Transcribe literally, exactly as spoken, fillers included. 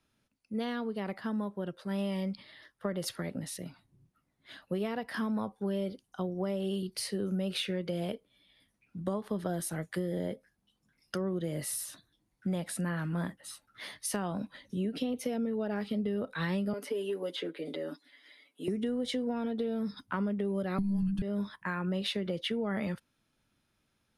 Now we got to come up with a plan for this pregnancy. We got to come up with a way to make sure that both of us are good through this next nine months. So you can't tell me what I can do. I ain't going to tell you what you can do. You do what you want to do. I'm going to do what I want to do. I'll make sure that you are in